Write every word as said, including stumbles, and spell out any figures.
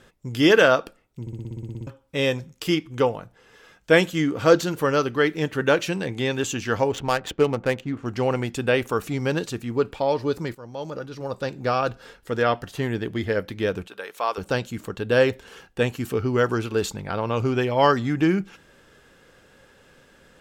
get up, and keep going. Thank you, Hudson, for another great introduction. Again, this is your host, Mike Spillman. Thank you for joining me today for a few minutes. If you would pause with me for a moment, I just want to thank God for the opportunity that we have together today. Father, thank you for today. Thank you for whoever is listening. I don't know who they are. You do.